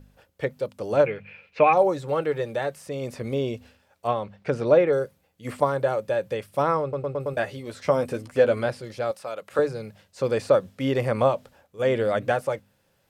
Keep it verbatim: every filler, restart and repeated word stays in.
picked up the letter. So I always wondered in that scene to me, because um, later you find out that they found that he was trying to get a message outside of prison, so they start beating him up later. Like, that's like